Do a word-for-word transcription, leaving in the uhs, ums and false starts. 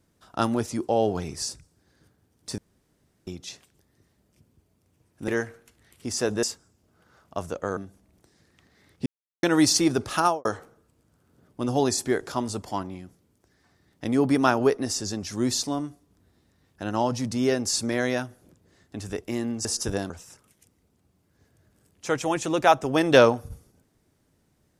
I'm with you always to the age. Later, he said this of the earth. You're going to receive the power when the Holy Spirit comes upon you. And you'll be my witnesses in Jerusalem and in all Judea and Samaria and to the ends to the earth. Church, I want you to look out the window